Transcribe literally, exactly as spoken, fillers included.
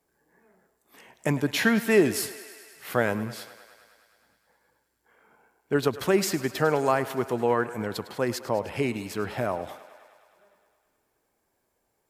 And the truth is, friends, there's a place of eternal life with the Lord, and there's a place called Hades or hell.